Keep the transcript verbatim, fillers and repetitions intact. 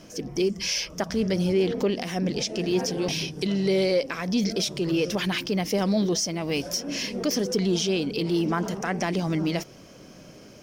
استبداد. تقريبا هذه الكل أهم الإشكاليات اليوم، عديد الإشكاليات وإحنا حكينا فيها منذ سنوات، كثرة اللجان اللي معناتها تعدى عليهم الملف.